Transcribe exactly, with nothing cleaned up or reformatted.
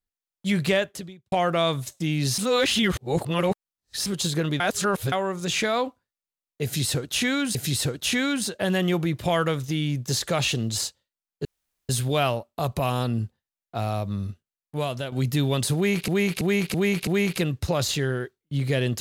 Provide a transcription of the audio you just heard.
you get to be part of these, which is going to be the hour of the show, if you so choose, if you so choose, and then you'll be part of the discussions as well up on, um, well, that we do once a week, week, week, week, week, and plus you're, you get into